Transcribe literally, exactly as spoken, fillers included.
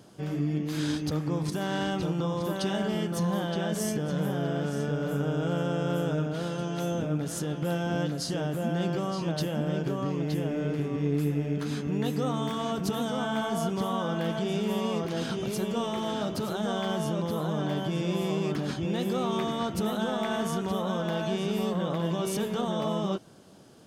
تا گفتم نوکرت هستم، مثل بچت نگام کردی. نگاه تو از ما نگیر، صدا تو از ما نگیر. نگاه تو از ما نگیر، آقا صدا